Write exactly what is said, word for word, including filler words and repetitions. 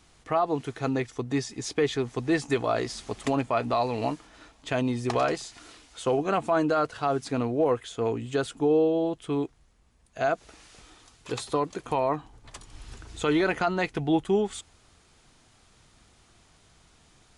problem to connect for this, especially for this device, for twenty-five dollar one Chinese device. So we're gonna find out how it's gonna work. So you just go to app, just start the car. So you're gonna connect the Bluetooth.